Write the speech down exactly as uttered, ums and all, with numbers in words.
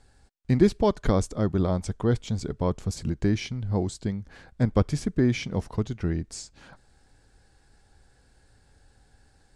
In this podcast, I will answer questions about facilitation, hosting, and participation of Coded Reads.